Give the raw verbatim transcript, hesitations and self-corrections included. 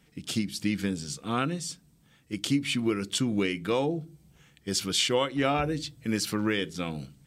It keeps defenses honest. It keeps you with a two-way goal. It's for short yardage, and it's for red zone.